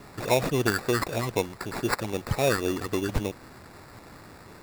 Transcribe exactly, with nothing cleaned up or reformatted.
It's also their first album consisting entirely of original